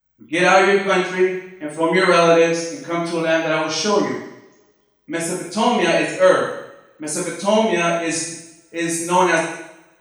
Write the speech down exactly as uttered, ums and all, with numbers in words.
Get out of your country and from your relatives and come to a land that I will show you. Mesopotamia is Ur. Mesopotamia is, is known as